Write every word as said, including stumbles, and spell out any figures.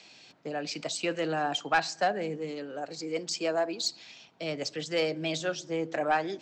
de la licitació de la subhasta de, de la residència d'avis, eh, després de mesos de treball